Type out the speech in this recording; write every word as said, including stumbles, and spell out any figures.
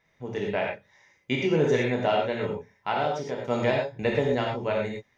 తెలిపారు. ఇటీవల జరిగిన దాడులను అరాచకత్వంగా నెతన్యాహు వర్ణించారు.